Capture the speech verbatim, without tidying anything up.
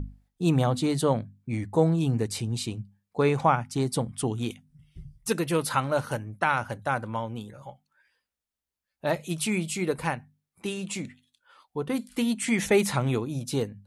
疫苗接种与供应的情形，规划接种作业。这个就藏了很大很大的猫腻了哦。来一句一句的看。第一句，我对第一句非常有意见，